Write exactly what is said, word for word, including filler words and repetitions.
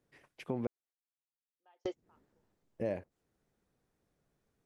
A gente conversa. Bate esse papo. É.